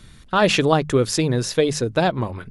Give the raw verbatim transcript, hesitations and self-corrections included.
I should like to have seen his face at that moment.